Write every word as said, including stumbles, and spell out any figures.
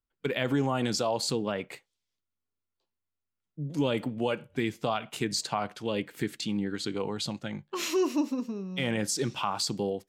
but every line is also like like what they thought kids talked like fifteen years ago or something. And it's impossible